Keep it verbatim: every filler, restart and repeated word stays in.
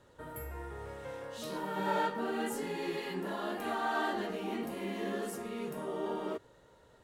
Shepherds in the Galilean hills behold.